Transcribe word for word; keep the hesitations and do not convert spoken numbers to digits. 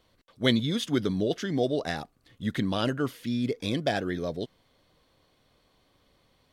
When used with the Moultrie mobile app, you can monitor feed and battery levels,